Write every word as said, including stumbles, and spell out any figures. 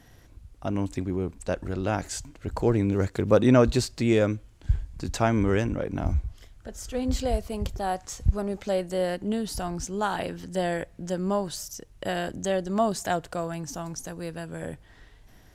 I don't think we were that relaxed recording the record, but you know, just the um, the time we're in right now. But strangely, I think that when we play the new songs live, they're the most uh, they're the most outgoing songs that we've ever